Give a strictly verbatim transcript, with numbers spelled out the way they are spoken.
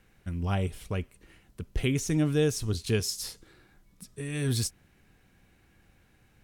and life. Like the pacing of this was just, it was just